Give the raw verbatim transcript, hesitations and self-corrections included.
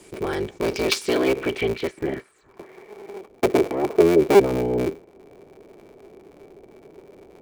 one with your silly pretentiousness. It's an affluent gentleman